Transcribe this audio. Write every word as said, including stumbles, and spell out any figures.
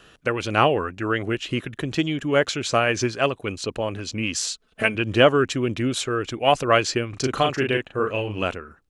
There was an hour during which he could continue to exercise his eloquence upon his niece, and endeavor to induce her to authorize him to contradict her own letter.